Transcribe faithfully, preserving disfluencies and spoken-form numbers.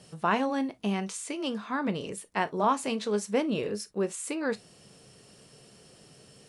violin and singing harmonies at Los Angeles venues with singer